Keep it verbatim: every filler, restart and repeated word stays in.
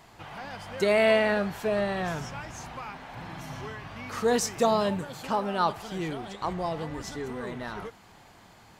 Damn, fam. Chris Dunn coming up huge. I'm loving this dude right now.